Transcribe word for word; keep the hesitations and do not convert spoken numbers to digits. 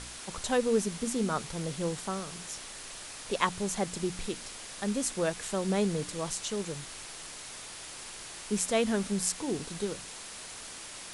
October was a busy month on the hill farms. The apples had to be picked, and this work fell mainly to us children. We stayed home from school to do it.